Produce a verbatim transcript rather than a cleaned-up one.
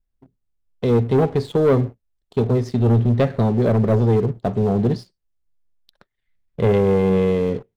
É, tem uma pessoa que eu conheci durante o intercâmbio, era um brasileiro, estava em Londres. É,